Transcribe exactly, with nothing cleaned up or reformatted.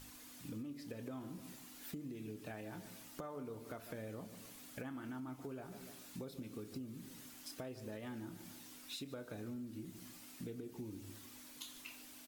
Le mix de Don, Philly Lutaya, Paolo Cafero, Rama Namakula, Boss Mikotim, Spice Diana, Shiba Karungi, Bebe Cool.